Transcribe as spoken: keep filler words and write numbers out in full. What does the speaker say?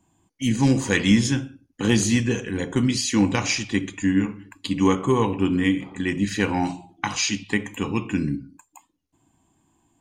Yvon Falise préside la commission d'architecture qui doit coordonner les différents architectes retenus.